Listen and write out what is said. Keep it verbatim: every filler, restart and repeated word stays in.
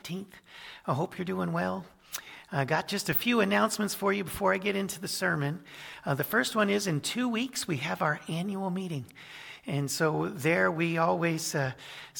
eighteenth. I hope you're doing well. I got just a few announcements for you before I get into the sermon. Uh, the first one is in two weeks we have our annual meeting. And so there we always uh,